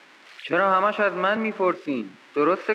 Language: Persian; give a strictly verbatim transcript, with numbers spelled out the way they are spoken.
چرا همش از من میپرسین؟ درسته